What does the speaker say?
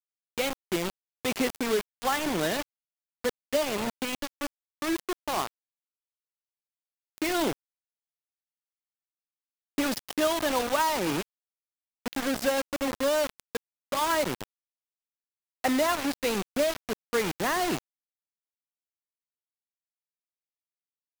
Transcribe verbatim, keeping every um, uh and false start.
against him because he was blameless, but then Jesus was crucified. Killed. He was killed in a way which was reserved for the worst of society. And now he's been dead for three days.